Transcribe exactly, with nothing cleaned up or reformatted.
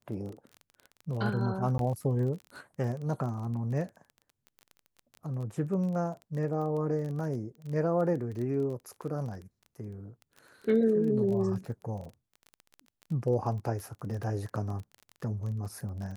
ていうのはあります。ああの、そういう、えーなんかあのね、あの自分が狙われない、狙われる理由を作らないっていう、うそういうのはん、結構防犯対策で大事かなって思いますよね。